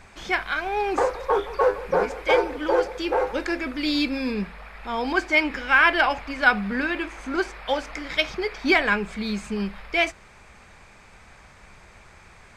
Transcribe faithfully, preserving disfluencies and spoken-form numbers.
Ich habe Angst. Wo ist denn bloß die Brücke geblieben? Warum muss denn gerade auch dieser blöde Fluss ausgerechnet hier lang fließen? Der ist